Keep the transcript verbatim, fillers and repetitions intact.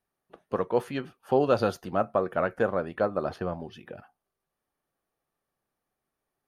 Prokófiev fou desestimat pel caràcter radical de la seva música.